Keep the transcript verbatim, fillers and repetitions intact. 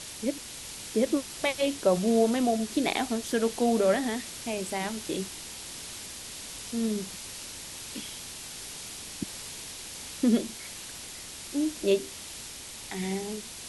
Chị thích, chị thích mấy cờ vua, mấy môn trí não hả? Sudoku đồ đó hả? Hay là sao chị? Ừ. Ừ, vậy à,